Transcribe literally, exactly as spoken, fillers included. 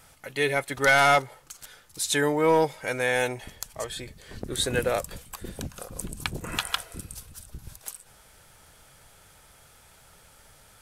I did have to grab the steering wheel and then obviously loosen it up. Um,